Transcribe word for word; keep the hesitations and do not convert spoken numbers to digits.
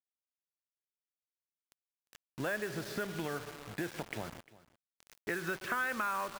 Lent is a simpler discipline. It is a time out